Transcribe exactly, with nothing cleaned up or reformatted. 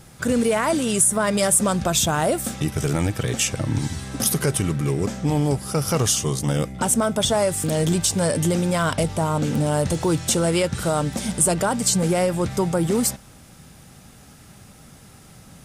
Крым Реалии, с вами Осман Пашаев и Катерина Некреча. Просто Катю люблю, вот, ну, ну х- хорошо знаю. Осман Пашаев лично для меня это такой человек загадочный, я его то боюсь,